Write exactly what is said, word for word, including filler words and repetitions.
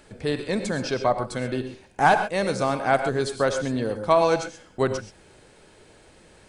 A paid internship opportunity at Amazon after his freshman year of college, which